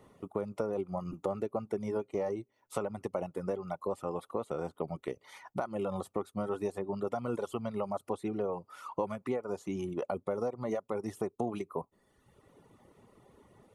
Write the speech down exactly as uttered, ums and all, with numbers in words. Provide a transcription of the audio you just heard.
cuenta del montón de contenido que hay solamente para entender una cosa o dos cosas. Es como que dámelo en los próximos diez segundos, dame el resumen lo más posible o, o me pierdes, y al perderme ya perdiste público.